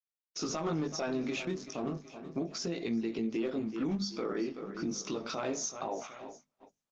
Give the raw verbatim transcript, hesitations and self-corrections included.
Zusammen mit seinen Geschwistern wuchs er im legendären Bloomsbury-Künstlerkreis auf.